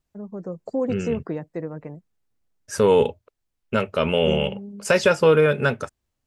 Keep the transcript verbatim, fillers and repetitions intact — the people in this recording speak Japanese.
なるほど。効率ようん。くやってるわけね。そう。なんかもう、最初はそれ、なんか